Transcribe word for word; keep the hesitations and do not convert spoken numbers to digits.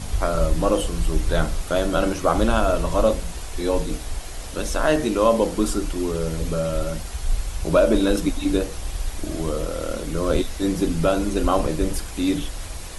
ماراثونز وبتاع، فاهم؟ انا مش بعملها لغرض رياضي، بس عادي اللي هو ببسط وب... وبقابل ناس جديدة، واللي هو ايه، بننزل بنزل معاهم ايفنتس كتير.